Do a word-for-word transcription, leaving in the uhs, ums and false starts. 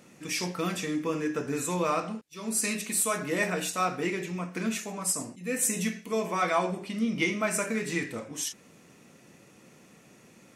Do chocante em um planeta desolado, Jon sente que sua guerra está à beira de uma transformação e decide provar algo que ninguém mais acredita. Os